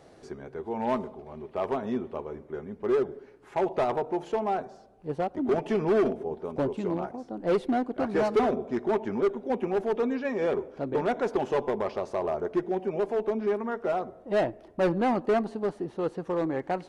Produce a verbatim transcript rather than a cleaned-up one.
Crescimento econômico, quando estava indo, estava em pleno emprego, faltava profissionais. Exatamente. E continuam faltando continua profissionais. Faltando. É isso mesmo que eu estou dizendo. A questão que continua é que continua faltando engenheiro. Também. Então não é questão só para baixar salário, é que continua faltando engenheiro no mercado. É, mas ao mesmo tempo, se você, se você for ao mercado,